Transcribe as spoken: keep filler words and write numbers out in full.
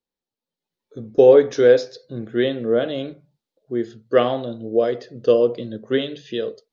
A boy dressed in green running with brown and white dog in a green field.